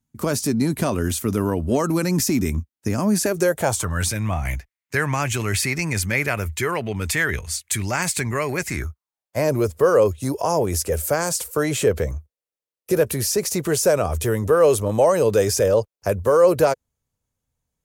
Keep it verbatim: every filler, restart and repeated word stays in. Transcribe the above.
Requested new colors for their award-winning seating, they always have their customers in mind. Their modular seating is made out of durable materials to last and grow with you. And with Burrow, you always get fast, free shipping. Get up to sixty percent off during Burrow's Memorial Day sale at burrow dot com.